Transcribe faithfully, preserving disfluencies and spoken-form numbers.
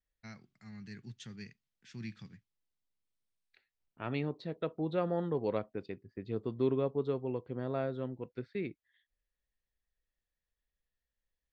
আ আমাদের উৎসবে শরিক হবে? আমি হচ্ছে একটা পূজা মণ্ডপও রাখতে চাইতেছি। যেহেতু দুর্গাপূজা উপলক্ষে মেলা আয়োজন করতেছি।